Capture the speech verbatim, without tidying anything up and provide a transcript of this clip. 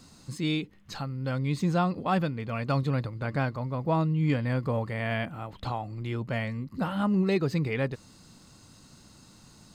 是陳良遠先生 Ivan 嚟到我哋當中嚟同大家講講關於呢一個嘅啊糖尿病啱呢個星期咧。